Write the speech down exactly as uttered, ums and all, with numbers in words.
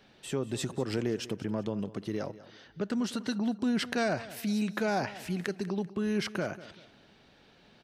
Все, до сих пор жалеет, что Примадонну потерял. Потому что ты глупышка, Филька. Филька, ты глупышка.